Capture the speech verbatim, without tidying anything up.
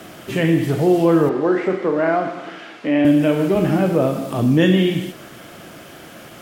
Change the whole order of worship around, and uh, we're going to have a, a mini